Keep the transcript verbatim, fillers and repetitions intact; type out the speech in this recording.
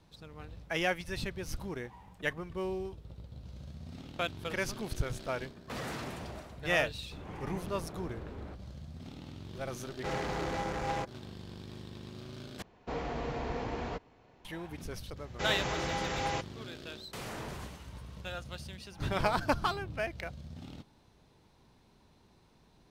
Normalnie. A ja widzę siebie z góry. Jakbym był w kreskówce, stary. Nie, równo z góry. Zaraz zrobię... Ci mówić, co jest przede mną. No, ja właśnie się z góry też. Teraz właśnie mi się zmieniło. Ale beka.